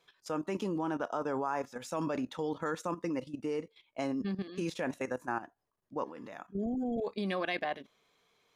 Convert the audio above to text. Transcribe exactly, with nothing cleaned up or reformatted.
So I'm thinking one of the other wives or somebody told her something that he did, and mm-hmm. he's trying to say that's not what went down. Ooh, you know what I bet it